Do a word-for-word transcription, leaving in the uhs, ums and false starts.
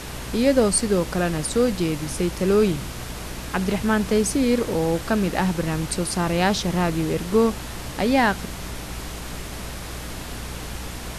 iyadoo sidoo kalena soo jeedisay talooyin. Cabdiraxmaan Taysiir oo ka mid ah barnaamij soo saarayaasha Radio Ergo ayaa